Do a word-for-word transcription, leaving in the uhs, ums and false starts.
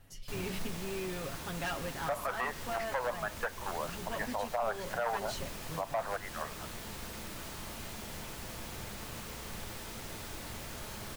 who you hung out with outside work? Like, what would you call a friendship?